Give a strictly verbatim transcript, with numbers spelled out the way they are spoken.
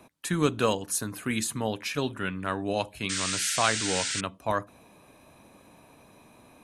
Two adults and three small children are walking on a sidewalk in a park.